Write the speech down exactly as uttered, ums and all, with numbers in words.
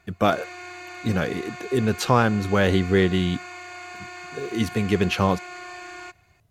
but you know, in the times where he really he's been given chance